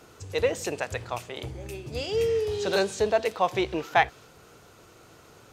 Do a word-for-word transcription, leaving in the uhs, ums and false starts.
It is synthetic coffee. Yay. So the synthetic coffee, in fact,